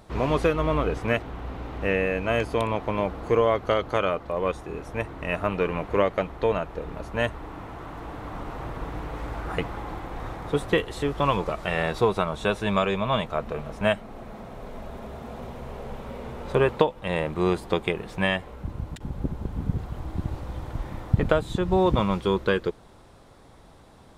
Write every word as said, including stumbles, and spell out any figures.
桃製のものですね。えー、内装のこの黒赤カラーと合わせてですね、えー、ハンドルも黒赤となっておりますね。はい。そしてシフトノブが、えー、操作のしやすい丸いものに変わっておりますね。それと、えー、ブースト系ですね。でダッシュボードの状態と